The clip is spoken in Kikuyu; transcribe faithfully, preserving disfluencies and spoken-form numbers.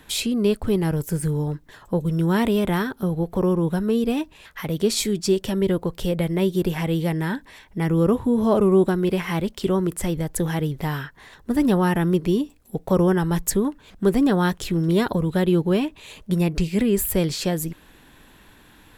Rũcinĩ kwĩna rũthuthuo. Ũgunyu wa rĩera ũgũkorwo ũrũgamĩire harĩ gĩcunjĩ kĩa mĩrongo kenda na igĩrĩ harĩ igana, naruo rũhuho rũrũgamire harĩ kilomita ithatũ harĩ ithaa. Mũthenya wa Aramithi gũkorwo na matu. Mũthenya wa Kiumia ũrugarĩ ũgwe nginya degrees Celsius